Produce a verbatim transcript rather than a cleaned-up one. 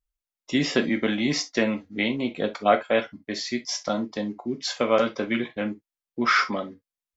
Dieser überließ den wenig ertragreichen Besitz dann dem Gutsverwalter Wilhelm Buschmann.